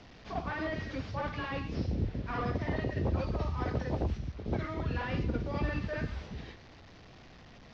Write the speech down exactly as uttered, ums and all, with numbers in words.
for others to spotlight our talented local artists through live performances,